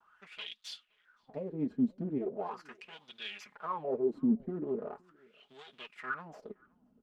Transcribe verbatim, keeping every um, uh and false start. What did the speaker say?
Perfect. Deities whose duty it was to kill the days of animals who appeared on Earth were but for an instant.